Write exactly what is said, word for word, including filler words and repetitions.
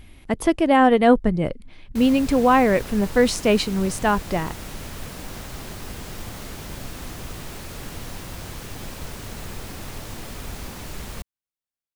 I took it out and opened it, meaning to wire it from the first station we stopped at.